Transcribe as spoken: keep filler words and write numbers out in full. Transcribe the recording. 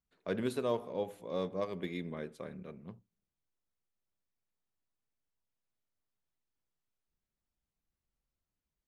Aber die müssen dann auch auf äh, wahre Begebenheit sein dann, ne?